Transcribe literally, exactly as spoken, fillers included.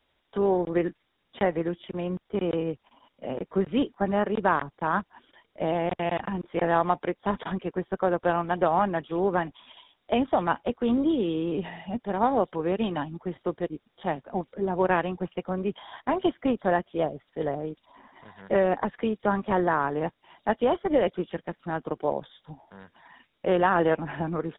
tu cioè, velocemente eh, così, quando è arrivata, eh, anzi avevamo apprezzato anche questa cosa per una donna giovane, e insomma, e quindi eh, però poverina in questo periodo, cioè lavorare in queste condizioni, anche scritto all'A T S lei, uh-huh. eh, ha scritto anche all'A L E R, l'A T S gli ha detto di cercarsi un altro posto, uh-huh. e l'A L E R hanno